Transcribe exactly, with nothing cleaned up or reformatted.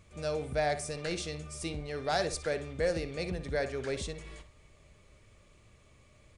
No vaccination, senioritis spreading, barely making it to graduation.